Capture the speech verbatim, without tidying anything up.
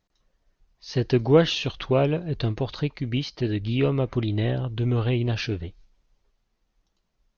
Cette gouache sur toile est un portrait cubiste de Guillaume Apollinaire demeuré inachevé.